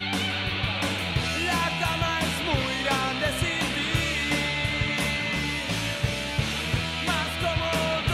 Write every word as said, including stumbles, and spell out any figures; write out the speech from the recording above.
La cama es muy grande sin ti, más cómodo